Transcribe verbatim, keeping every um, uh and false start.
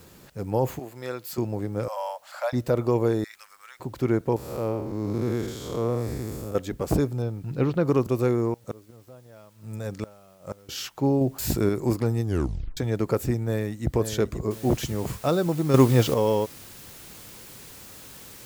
mofu w Mielcu, mówimy o hali targowej, nowym rynku, który powstał, bardziej pasywnym, różnego rodzaju rozwiązania dla szkół z uwzględnieniem edukacyjnej i potrzeb uczniów, ale mówimy również o